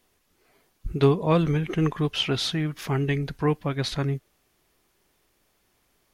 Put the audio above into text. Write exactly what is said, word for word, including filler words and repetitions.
Though all militant groups received funding, the pro-Pakistani